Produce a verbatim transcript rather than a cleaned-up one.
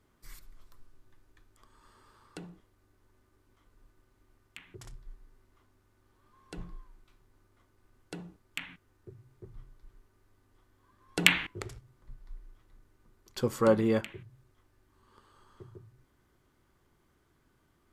Tough red here.